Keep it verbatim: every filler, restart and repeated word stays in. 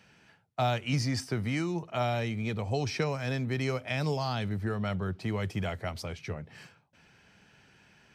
Uh, easiest to view. Uh, you can get the whole show and in video and live if you're a member, T Y T dot com slash join.